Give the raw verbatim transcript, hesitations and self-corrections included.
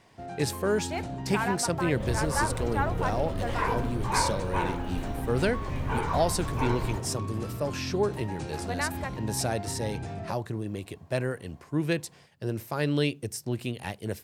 is first taking something your business is going well and how do you accelerate it even further. You also could be looking at something that fell short in your business and decide to say, how can we make it better, improve it? And then finally, it's looking at inefficiency.